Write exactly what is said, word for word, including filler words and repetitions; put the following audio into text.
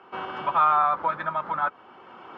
Baka pwede naman po natin